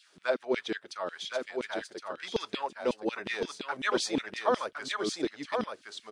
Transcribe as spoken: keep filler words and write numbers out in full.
That Voyage air guitar is that Voyage air guitar. For people that don't know what it is, I've never seen a guitar like this. I've never seen a guitar like this.